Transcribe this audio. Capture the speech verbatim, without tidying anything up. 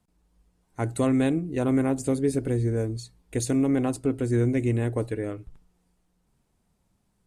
Actualment hi ha nomenats dos vicepresidents, que són nomenats pel president de Guinea Equatorial.